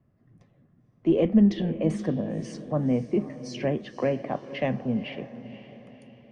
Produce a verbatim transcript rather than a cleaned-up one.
The Edmonton Eskimos won their fifth straight Grey Cup championship.